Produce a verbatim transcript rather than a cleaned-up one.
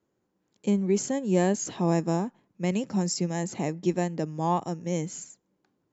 In recent years however many consumers have given the mall a miss